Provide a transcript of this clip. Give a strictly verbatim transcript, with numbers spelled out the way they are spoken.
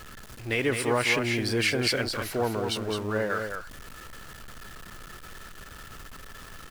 Native, Native Russian, Russian musicians, musicians and performers, and performers were rare. rare.